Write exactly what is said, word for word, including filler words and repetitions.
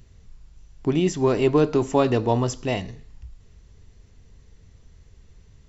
police were able to foil the bomber's plans